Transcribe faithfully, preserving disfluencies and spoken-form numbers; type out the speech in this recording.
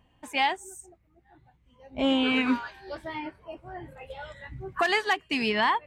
Gracias. Eh, ¿Cuál es la actividad?